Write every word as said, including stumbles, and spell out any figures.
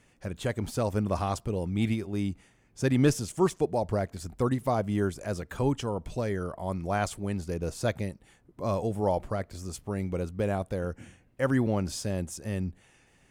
had to check himself into the hospital immediately. Said he missed his first football practice in thirty-five years as a coach or a player on last Wednesday, the second uh, overall practice of the spring, but has been out there every one since. And